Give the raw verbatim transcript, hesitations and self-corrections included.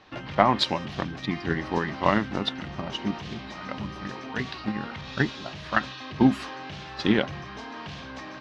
bounce one from the T thirty forty-five. That's going to cost you. I got one for you right here, right in the front. Oof. See ya.